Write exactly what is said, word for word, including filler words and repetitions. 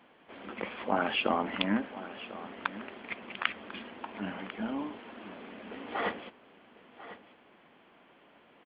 Put the flash on here. There we go.